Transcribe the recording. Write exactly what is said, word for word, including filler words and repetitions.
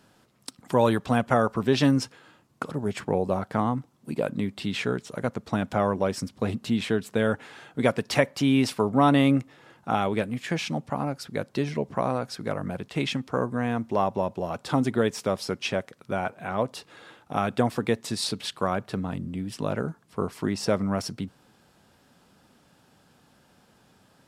For all your Plant Power provisions, go to rich roll dot com. We got new t-shirts. I got the Plant Power license plate t-shirts there. We got the tech tees for running. Uh, we got nutritional products. We got digital products. We got our meditation program, blah, blah, blah. Tons of great stuff, so check that out. Uh, don't forget to subscribe to my newsletter for a free seven recipe.